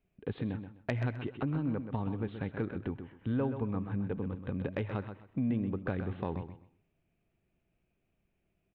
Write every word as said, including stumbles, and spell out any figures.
ꯑꯁꯤꯅ ꯑꯩꯍꯥꯛꯀꯤ ꯑꯉꯥꯡꯅ ꯄꯥꯝꯂꯤꯕ ꯁꯥꯏꯀꯜ ꯑꯗꯨ ꯂꯧꯕ ꯉꯝꯍꯟꯗꯕ ꯃꯇꯝꯗ ꯑꯩꯍꯥꯛ ꯅꯤꯡꯕ ꯀꯥꯏꯕ ꯐꯥꯎꯏ꯫